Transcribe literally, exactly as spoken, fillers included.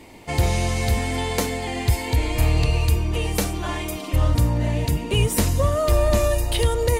It's like your name. It's like your name.